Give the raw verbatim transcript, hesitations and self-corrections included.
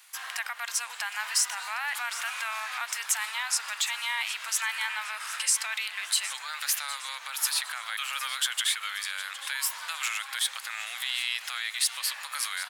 Taka bardzo udana wystawa, warta do odwiedzania, zobaczenia i poznania nowych historii ludzi. Ogółem wystawa była bardzo ciekawa, dużo nowych rzeczy się dowiedziałem. To jest dobrze, że ktoś o tym mówi i to w jakiś sposób pokazuje.